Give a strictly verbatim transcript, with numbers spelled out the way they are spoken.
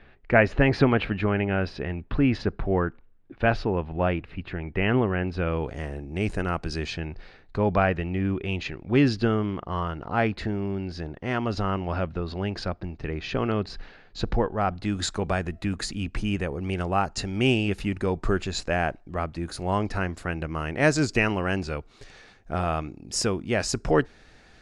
Guys, thanks so much for joining us, and please support Vessel of Light featuring Dan Lorenzo and Nathan Opposition. Go buy the new Ancient Wisdom on iTunes and Amazon. We'll have those links up in today's show notes. Support Rob Dukes. Go buy the Dukes E P. That would mean a lot to me if you'd go purchase that. Rob Dukes, longtime friend of mine, as is Dan Lorenzo. Um, so, yeah, support